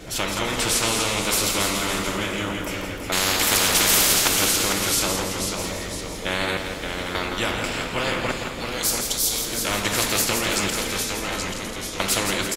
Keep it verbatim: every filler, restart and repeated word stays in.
So I'm going to sell them, this is why I'm doing the radio, uh, because I think I'm just going to sell them for selling. And, and yeah, what I, what I, what I want to say is, um, because the story isn't, the story isn't, I'm sorry, it's